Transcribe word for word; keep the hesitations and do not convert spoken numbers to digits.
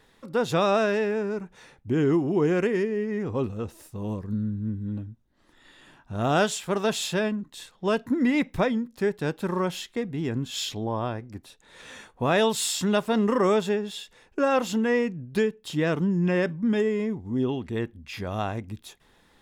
desire be weary o' the thorn. As for the scent, let me pint it at Rusky being slagged. While snuffing roses, there's nae doot your neb me will get jagged.